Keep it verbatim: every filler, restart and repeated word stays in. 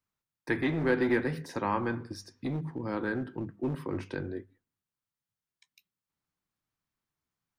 Der gegenwärtige Rechtsrahmen ist inkohärent und unvollständig.